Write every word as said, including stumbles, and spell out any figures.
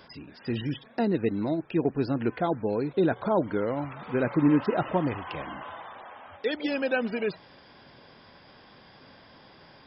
C'est juste un événement qui représente le cowboy et la cowgirl de la communauté afro-américaine. Eh bien, mesdames et messieurs,